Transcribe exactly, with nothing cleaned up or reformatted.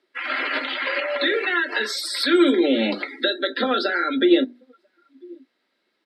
Do not assume that because I'm being